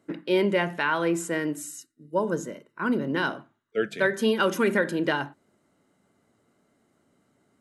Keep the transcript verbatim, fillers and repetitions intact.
in Death Valley since, what was it? I don't even know. thirteen. thirteen? Oh, twenty thirteen, duh.